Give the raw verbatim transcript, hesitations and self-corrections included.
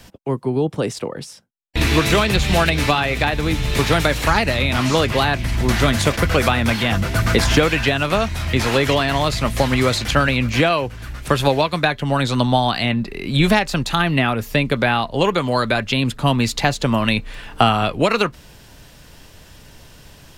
or Google Play stores. We're joined this morning by a guy that we were joined by Friday, and I'm really glad we're joined so quickly by him again. It's Joe diGenova. He's a legal analyst and a former U S attorney. And Joe, first of all, welcome back to Mornings on the Mall. And you've had some time now to think about a little bit more about James Comey's testimony. Uh, what other